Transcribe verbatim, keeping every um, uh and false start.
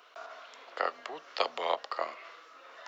как будто бабка